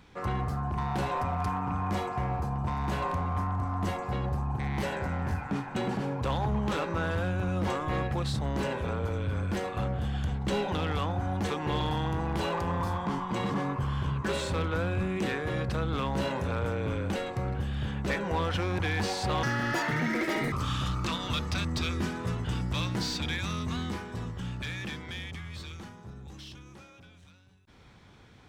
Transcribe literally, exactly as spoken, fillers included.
Dans la mer, un poisson vert tourne lentement. Le soleil est à l'envers et moi je descends. Dans ma tête passent des hommes et des méduses aux cheveux de verre.